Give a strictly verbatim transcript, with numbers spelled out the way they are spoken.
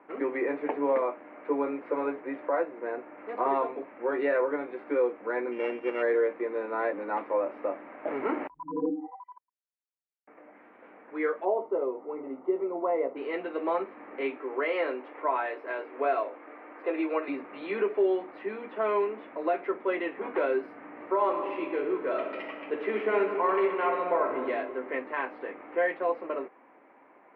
You'll be entered to uh to win some of these prizes, man. Yeah, um, we're yeah, we're gonna just do a random name generator at the end of the night and announce all that stuff. Mm-hmm. We are also going to be giving away at the end of the month a grand prize as well. It's going to be one of these beautiful two-toned electroplated hookahs from Chica Hookah. The two tones aren't even out on the market yet. They're fantastic. Carrie, tell us about it.